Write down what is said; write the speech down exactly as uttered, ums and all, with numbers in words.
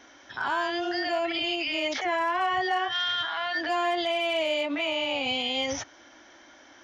अंगुली चाला गले में